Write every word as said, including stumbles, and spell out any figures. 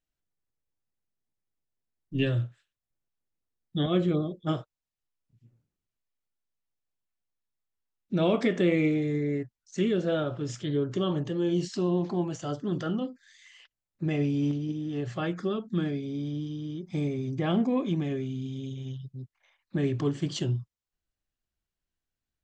Ya. No, yo, ah, no, que te, sí, o sea, pues que yo últimamente me he visto, como me estabas preguntando, me vi eh, Fight Club, me vi eh, Django y me vi, me vi Pulp Fiction.